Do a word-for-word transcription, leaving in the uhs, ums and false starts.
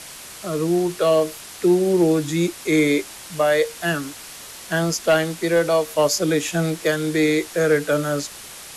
root of two rho g A by m. Hence time period of oscillation can be written as